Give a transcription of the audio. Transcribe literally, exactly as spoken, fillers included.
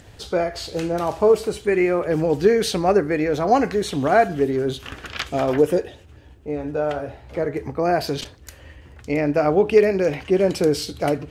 specs, and then I'll post this video, and we'll do some other videos. I want to do some riding videos uh, with it, and uh, got to get my glasses, and uh, we'll get into get into. I,